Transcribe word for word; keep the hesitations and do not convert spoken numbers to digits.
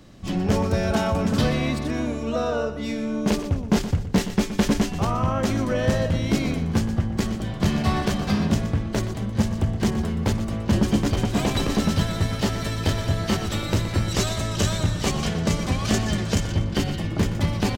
You know that I was raised to love you. Are you ready?